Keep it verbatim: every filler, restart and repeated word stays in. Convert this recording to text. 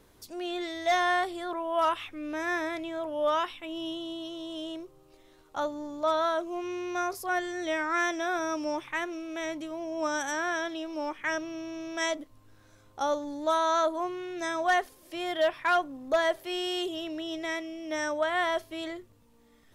بسم الله الرحمن الرحيم اللهم صل على محمد وآل محمد اللهم وفر حظ فيه من النوافل